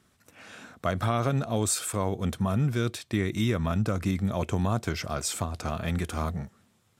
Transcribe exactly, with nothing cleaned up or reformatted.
Bei Paaren aus Frau und Mann wird der Ehemann dagegen automatisch als Vater eingetragen.